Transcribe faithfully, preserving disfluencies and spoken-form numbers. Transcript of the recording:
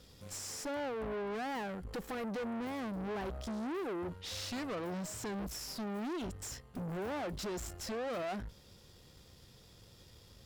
So rare to find a man like you. Chivalrous and sweet. Gorgeous too.